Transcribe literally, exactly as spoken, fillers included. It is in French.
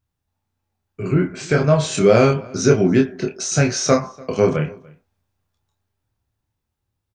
Rue Fernand Sueur, zéro huit, cinq cents Revin